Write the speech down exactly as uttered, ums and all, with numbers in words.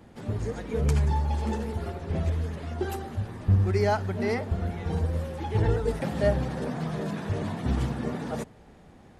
गुड़िया गुड्डे